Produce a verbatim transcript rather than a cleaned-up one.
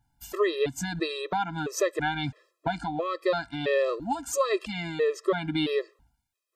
three. It's in the bottom of the second inning. Michael Wacha, it looks like he is going to be